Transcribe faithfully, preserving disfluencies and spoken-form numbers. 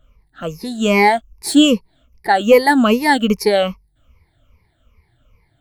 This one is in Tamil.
ஐய, சீ, கையெல்லாம் மையாகிடுச்சே.